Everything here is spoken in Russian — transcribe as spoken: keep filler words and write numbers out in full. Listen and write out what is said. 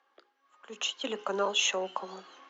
включи телеканал щелково